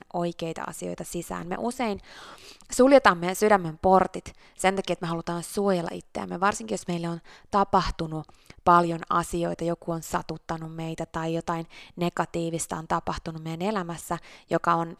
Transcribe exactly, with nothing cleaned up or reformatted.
oikeita asioita sisään. Me usein suljetaan meidän sydämen portit sen takia, että me halutaan suojella itseämme, varsinkin jos meille on tapahtunut paljon asioita, joku on satuttanut meitä tai jotain negatiivista on tapahtunut meidän elämässä, joka on